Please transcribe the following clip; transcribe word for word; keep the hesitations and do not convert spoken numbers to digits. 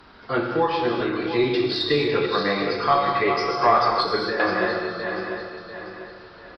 Unfortunately, the aging state of the remains complicates the process of examination.